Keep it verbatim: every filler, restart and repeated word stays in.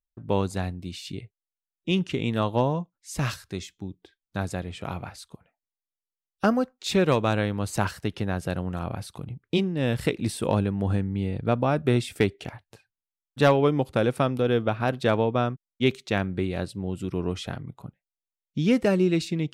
بازاندیشیه. این که این آقا سختش بود نظرش رو عوض کنه. اما چرا برای ما سخته که نظرمون رو عوض کنیم؟ این خیلی سوال مهمیه و باید بهش فکر کرد. جوابای مختلف هم داره و هر جوابم یک جنبه‌ای از موضوع رو روشن میکنه. یه دلیلش اینه